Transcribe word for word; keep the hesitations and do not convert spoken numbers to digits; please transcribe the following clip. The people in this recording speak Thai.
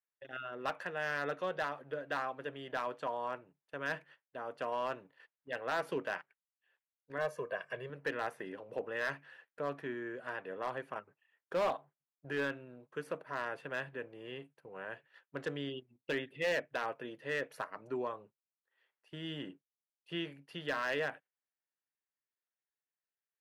อ่าลัคนา แล้วก็ดาวเดอะดาวมันจะมีดาวจร ใช่ไหม ดาวจร อย่างล่าสุดอะ ล่าสุดอะ อันนี้มันเป็นราศีของผมเลยนะ ก็คือ อ่า เดี๋ยวเล่าให้ฟัง ก็เดือนพฤษภา ใช่ไหม เดือนนี้ ถูกไหม มันจะมีตรีเทพ ดาวตรีเทพ สาม ดวง ที่ ที่ ที่ย้ายอะ